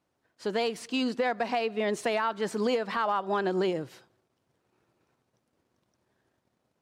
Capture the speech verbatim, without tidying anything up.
So they excuse their behavior and say, I'll just live how I want to live.